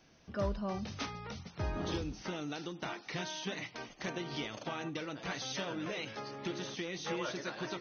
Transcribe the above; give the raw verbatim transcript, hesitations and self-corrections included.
沟通。政策蓝懂打瞌睡，看得眼花缭乱太受累，读着学习实在枯燥